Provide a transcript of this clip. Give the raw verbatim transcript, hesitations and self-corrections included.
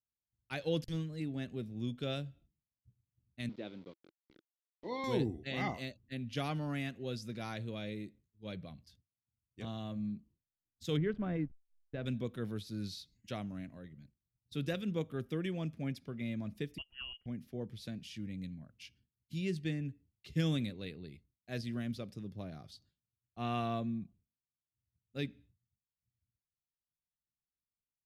I ultimately went with Luka and Devin Booker. Oh, with, and, wow. And, and Ja Morant was the guy who I who I bumped. Yep. Um, so here's my Devin Booker versus Ja Morant argument. So Devin Booker, thirty-one points per game on fifty point four percent shooting in March. He has been killing it lately as he ramps up to the playoffs. Um, like,